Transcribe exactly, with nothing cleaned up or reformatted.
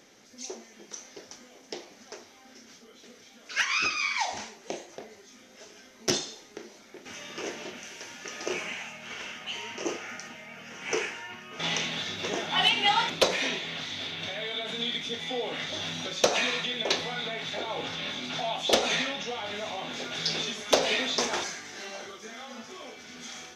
Forward, but she's still getting her front leg power off. She's still driving her arms. She's still pushing out.